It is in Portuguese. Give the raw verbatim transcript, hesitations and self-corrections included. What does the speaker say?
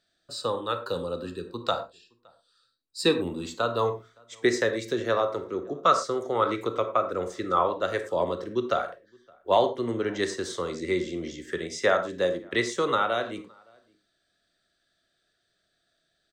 na Câmara dos Deputados. Segundo o Estadão, especialistas relatam preocupação com a alíquota padrão final da reforma tributária. O alto número de exceções e regimes diferenciados deve pressionar a alíquota